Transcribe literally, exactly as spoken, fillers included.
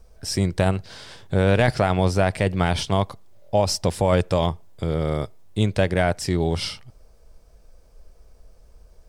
szinten ö, reklámozzák egymásnak azt a fajta ö, integrációs